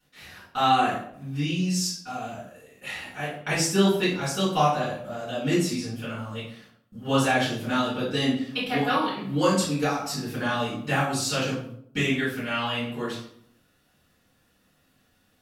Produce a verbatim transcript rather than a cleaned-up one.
Uh, these, uh, I, I still think I still thought that uh, that mid-season finale was actually the finale, but then it kept w- going. Once we got to the finale, that was such a bigger finale, and of course,